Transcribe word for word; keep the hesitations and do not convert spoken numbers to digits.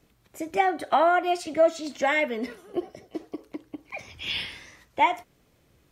Sit down. Oh, there she goes. She's driving. That's